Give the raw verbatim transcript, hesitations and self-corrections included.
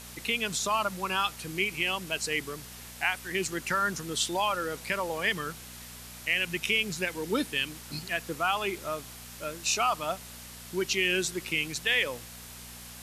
The king of Sodom went out to meet him, that's Abram, after his return from the slaughter of Chedorlaomer and of the kings that were with him at the valley of uh, Shaveh, which is the king's dale.